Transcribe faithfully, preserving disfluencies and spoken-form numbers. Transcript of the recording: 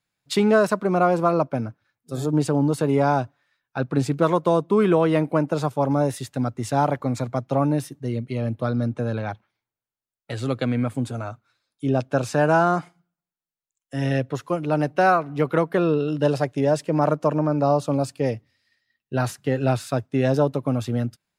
chinga, esa primera vez vale la pena. Entonces sí. Mi segundo sería, al principio hazlo todo tú y luego ya encuentras esa forma de sistematizar, reconocer patrones de, y eventualmente delegar. Eso es lo que a mí me ha funcionado. Y la tercera, eh, pues la neta, yo creo que el, de las actividades que más retorno me han dado son las que, las, que, las actividades de autoconocimiento.